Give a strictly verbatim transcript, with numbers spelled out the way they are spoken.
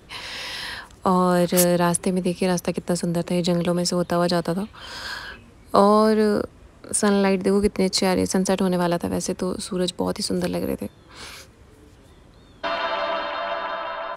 और रास्ते में देखिए रास्ता कितना सुंदर था, ये जंगलों में से होता हुआ जाता था। और सनलाइट देखो कितनी अच्छी आ रही है, सनसेट होने वाला था वैसे तो, सूरज बहुत ही सुंदर लग रहे थे।